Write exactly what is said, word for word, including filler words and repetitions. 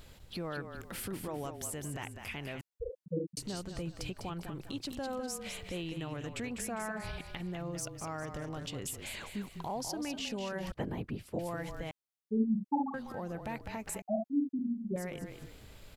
your fruit roll-ups and that kind of. Know that they take one from each of those, they know where the drinks are, and those are their lunches. We've also made sure the night before that or their backpacks are